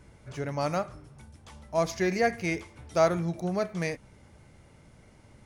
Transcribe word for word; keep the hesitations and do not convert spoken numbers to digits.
जुर्माना। ऑस्ट्रेलिया के दारुल हुकूमत में